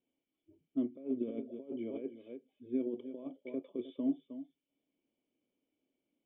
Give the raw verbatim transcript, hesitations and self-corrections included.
Impasse de la Croix du Retz, zéro trois, quatre cents